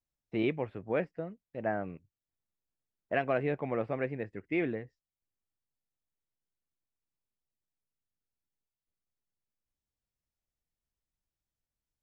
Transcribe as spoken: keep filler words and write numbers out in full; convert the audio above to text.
Sí, por supuesto. Eran, eran conocidos como los hombres indestructibles.